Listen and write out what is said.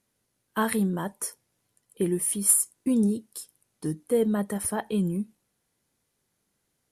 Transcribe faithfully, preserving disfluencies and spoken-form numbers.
Arimath est le fils unique de Te-Matafa-Hennu.